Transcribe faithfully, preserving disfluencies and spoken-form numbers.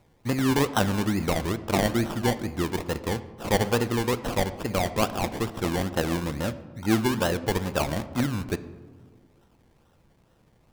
മുഖ്യമന്ത്രിയുടെ അനുമതിയില്ലാതെ പ്രാദേശിക ഉദ്യോഗസ്ഥർക്ക് സർവറുകളുടെ സെർച്ച് ഡാറ്റ ആക്സസ് ചെയ്യാൻ കഴിയുമെന്ന് ഗൂഗിൾ ഭയപ്പെടുന്നതാണ് ഈ നീക്കം.